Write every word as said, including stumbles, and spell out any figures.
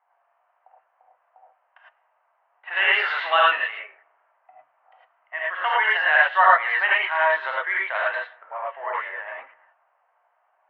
Today is a solemnity, and for some reason that struck me as many times as I preached on this, about forty I think,